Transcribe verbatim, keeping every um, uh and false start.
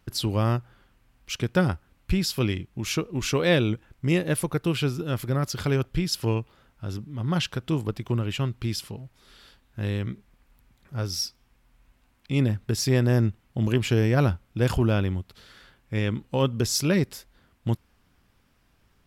בצורה שקטה, peacefully. הוא, ש... הוא שואל, מי, איפה כתוב שההפגנה צריכה להיות peaceful? אז ממש כתוב בתיקון הראשון peaceful. אז הנה, ב-סי אן אן אומרים שיאללה, לכו לאלימות. עוד בסלייט,